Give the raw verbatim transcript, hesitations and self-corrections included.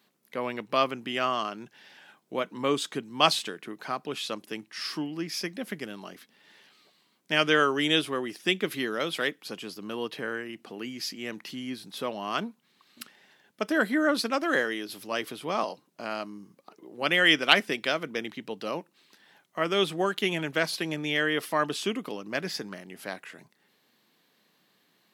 going above and beyond what most could muster to accomplish something truly significant in life. Now, there are arenas where we think of heroes, right, such as the military, police, E M Ts, and so on. But there are heroes in other areas of life as well. Um, one area that I think of, and many people don't, are those working and investing in the area of pharmaceutical and medicine manufacturing.